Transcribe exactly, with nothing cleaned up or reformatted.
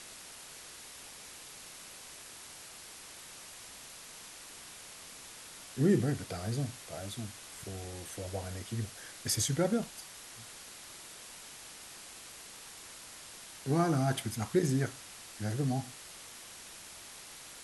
Oui, bah, oui, bah, t'as raison, t'as raison. Faut, faut avoir un équilibre. Mais c'est super bien. Voilà, tu peux te faire plaisir. Exactement.